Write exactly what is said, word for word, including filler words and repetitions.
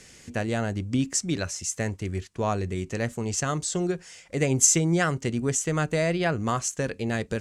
italiana di Bixby, l'assistente virtuale dei telefoni Samsung, ed è insegnante di queste materie al Master in Hyper